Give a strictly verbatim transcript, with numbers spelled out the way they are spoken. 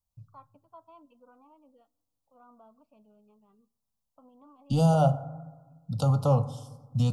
Kaki itu katanya backgroundnya kan juga kurang bagus ya dulunya kan. Peminum nggak sih? Iya, betul-betul. Dia